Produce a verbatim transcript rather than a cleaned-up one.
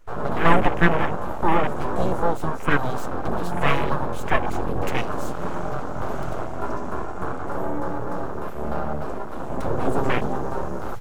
How the power of evils and follies of this vile and obstruction entails. Over